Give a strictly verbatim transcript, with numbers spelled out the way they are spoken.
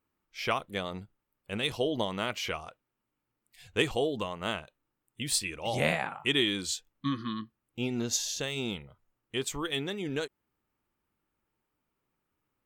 shotgun, and they hold on that shot. They hold on that. You see it all. Yeah. It is mm-hmm. insane. It's re- and then you know